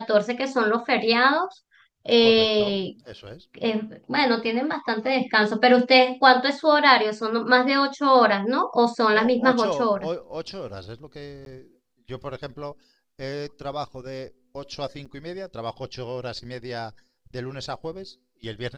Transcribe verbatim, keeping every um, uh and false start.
catorce que son los feriados. Correcto, Eh, eso es. eh, bueno, tienen bastante descanso, pero ustedes, ¿cuánto es su horario? ¿Son más de ocho horas, no? ¿O son las O- mismas ocho, ocho horas? o- ocho horas es lo que yo, por ejemplo, eh, trabajo de ocho a cinco y media, trabajo ocho horas y media de lunes a jueves y el viernes